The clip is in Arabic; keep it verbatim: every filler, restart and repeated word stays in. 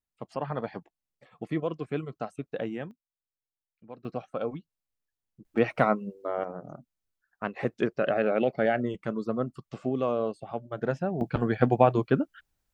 فبصراحه انا بحبه. وفي برضه فيلم بتاع ست ايام، برضه تحفه قوي. بيحكي عن عن حته العلاقه، يعني كانوا زمان في الطفوله صحاب مدرسه وكانوا بيحبوا بعض وكده.